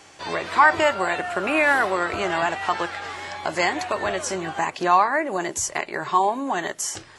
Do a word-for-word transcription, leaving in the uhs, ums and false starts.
red carpet, we're at a premiere, we're, you know, at a public event, but when it's in your backyard, when it's at your home, when it's